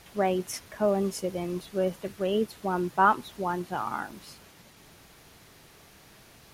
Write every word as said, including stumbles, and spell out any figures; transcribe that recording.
rates coincided with the rates when Bob's won the Arms.